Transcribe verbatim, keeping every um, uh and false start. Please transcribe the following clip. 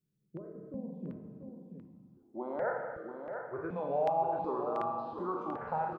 Where? Where? Within the walls or the spiritual context